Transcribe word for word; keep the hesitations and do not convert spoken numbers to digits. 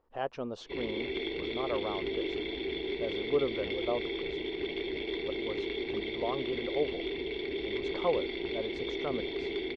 patch on the screen was not a round disc, as it would have been without the prism, but was an elongated oval, and was colored at its extremities.